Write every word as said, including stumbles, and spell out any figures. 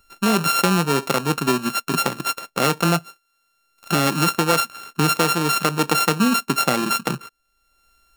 но обесценивают работу других специалистов. Поэтому, если у вас не сложилась работа с одним специалистом,